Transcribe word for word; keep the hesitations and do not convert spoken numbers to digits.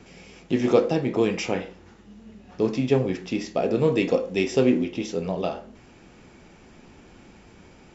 if you got time you go and try roti john with cheese but I don't know they got they serve it with cheese or not lah